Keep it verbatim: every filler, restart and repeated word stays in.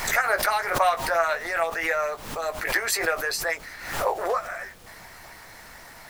kind of talking about, uh, you know, the uh, uh, producing of this thing. Uh, what,